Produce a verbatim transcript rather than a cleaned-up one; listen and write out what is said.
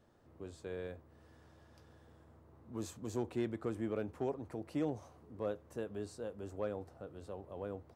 was uh, was was okay because we were in port in Kilkeel, but it was it was wild. It was a, a wild